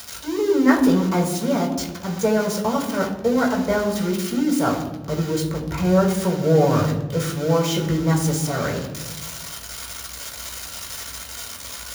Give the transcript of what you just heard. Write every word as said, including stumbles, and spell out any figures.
Mm, nothing as yet of Dale's offer or of Belle's refusal, but he was prepared for war, if war should be necessary.